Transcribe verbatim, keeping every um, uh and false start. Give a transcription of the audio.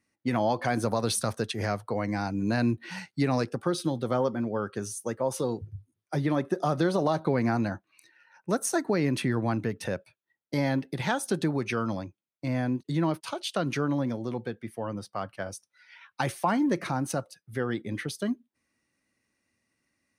you know, all kinds of other stuff that you have going on. And then, you know, like the personal development work is like also, uh, you know, like the, uh, there's a lot going on there. Let's segue into your one big tip. And it has to do with journaling. And, you know, I've touched on journaling a little bit before on this podcast. I find the concept very interesting.